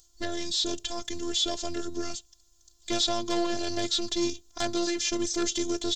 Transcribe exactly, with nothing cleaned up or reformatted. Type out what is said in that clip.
Marion said, talking to herself under her breath. Guess I'll go in and make some tea. I believe she'll be thirsty with us.